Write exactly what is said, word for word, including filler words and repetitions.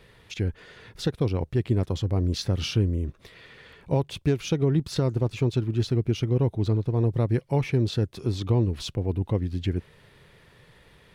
w sektorze opieki nad osobami starszymi. Od pierwszego lipca dwa tysiące dwudziestego pierwszego roku zanotowano prawie osiemset zgonów z powodu kowid dziewiętnaście.